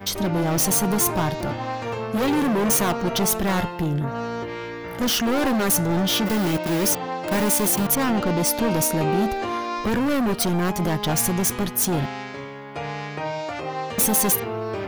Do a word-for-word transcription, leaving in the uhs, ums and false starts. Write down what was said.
și trebuiau să se despartă. El urmând să apuce spre Arpină. Își luă rămas bun și Demetrius, care se simțea încă destul de slăbit, păru emoționat de această despărțire. Să se